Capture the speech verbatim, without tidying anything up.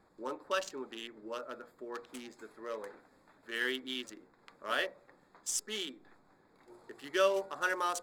One question would be, what are the four keys to throwing? Very easy, all right? Speed. If you go one hundred miles